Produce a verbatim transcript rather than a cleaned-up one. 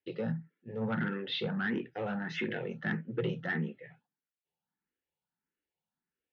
no va renunciar mai a la nacionalitat britànica.